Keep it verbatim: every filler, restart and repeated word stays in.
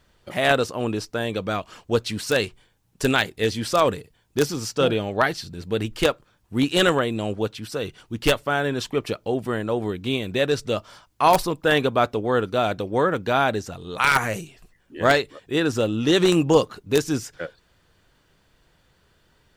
had us on this thing about what you say tonight, as you saw that. This is a study on righteousness, but he kept reiterating on what you say. We kept finding the scripture over and over again. That is the awesome thing about the word of God. The word of God is alive, yeah. right? It is a living book. This is,